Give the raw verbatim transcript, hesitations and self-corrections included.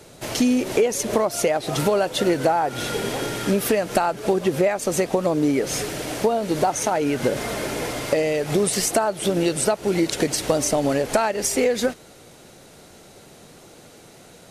Que esse processo de volatilidade enfrentado por diversas economias, quando da saída é, dos Estados Unidos da política de expansão monetária, seja